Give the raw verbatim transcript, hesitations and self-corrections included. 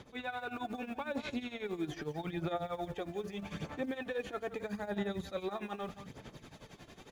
ya Lubumbashi. Shughuli za uchaguzi zimeendeleshwa katika hali ya usalama na